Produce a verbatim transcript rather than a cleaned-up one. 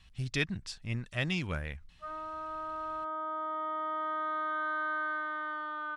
He didn't, in any way.